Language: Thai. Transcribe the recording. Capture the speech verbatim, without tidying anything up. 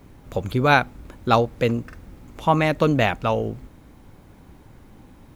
ผมคิดว่าเราเป็นพ่อแม่ต้นแบบเรา